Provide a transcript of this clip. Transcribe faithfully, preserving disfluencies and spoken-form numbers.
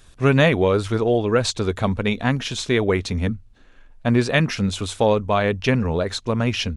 René was, with all the rest of the company, anxiously awaiting him, and his entrance was followed by a general exclamation.